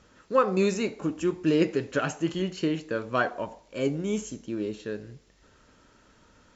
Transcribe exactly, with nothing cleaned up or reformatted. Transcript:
what music could you play to drastically change the vibe of any situation